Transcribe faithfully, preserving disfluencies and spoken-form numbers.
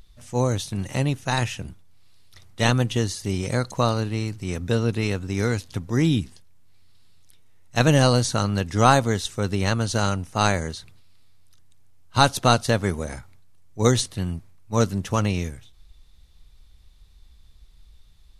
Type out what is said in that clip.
forest in any fashion damages the air quality, the ability of the earth to breathe. Evan Ellis on the drivers for the Amazon fires. Hotspots everywhere. Worst in more than twenty years.